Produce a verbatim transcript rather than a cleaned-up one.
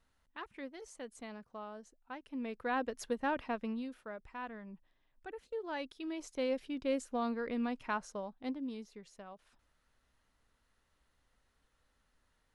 "After this," said Santa Claus, "I can make rabbits without having you for a pattern. But if you like, you may stay a few days longer in my castle and amuse yourself."